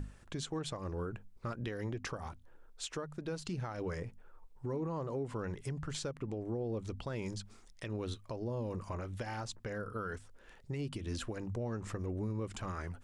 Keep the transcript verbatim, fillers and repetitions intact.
his horse onward, not daring to trot, struck the dusty highway, rode on over an imperceptible roll of the plains, and was alone on a vast bare earth, naked as when born from the womb of time.